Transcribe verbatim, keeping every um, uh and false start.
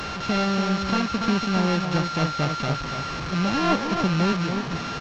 Okay, constitutional is just, just, just, just. Now it's amazing.